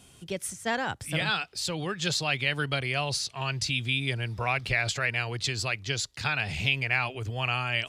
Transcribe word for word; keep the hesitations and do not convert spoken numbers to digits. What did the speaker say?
He gets set up. So. Yeah, so we're just like everybody else on T V and in broadcast right now, which is like just kind of hanging out with one eye